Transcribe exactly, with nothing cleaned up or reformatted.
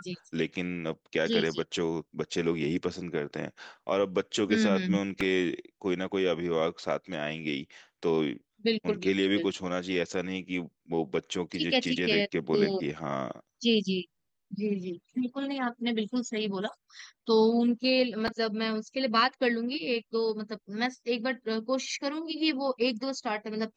जी लेकिन अब क्या जी करें, जी। बच्चों बच्चे लोग यही पसंद करते हैं। और अब बच्चों के हम्म साथ में हम्म। उनके कोई ना कोई अभिभावक साथ में आएंगे ही, तो बिल्कुल उनके लिए बिल्कुल भी कुछ बिल्कुल। होना चाहिए। ऐसा नहीं कि वो बच्चों की जो ठीक है ठीक चीजें है, देख के बोले तो कि हाँ। जी जी जी जी, बिल्कुल नहीं, आपने बिल्कुल सही बोला। तो उनके मतलब मैं उसके लिए बात कर लूंगी, एक दो मतलब मैं एक बार कोशिश करूंगी कि वो एक दो स्टार्टर मतलब